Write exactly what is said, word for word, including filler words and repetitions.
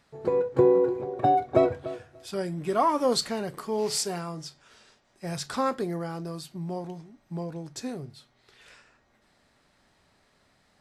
So I can get all those kind of cool sounds as comping around those modal modal tunes.